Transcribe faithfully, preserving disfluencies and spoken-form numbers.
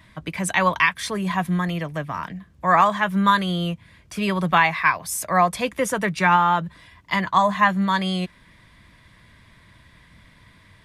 because I will actually have money to live on, or I'll have money to be able to buy a house, or I'll take this other job and I'll have money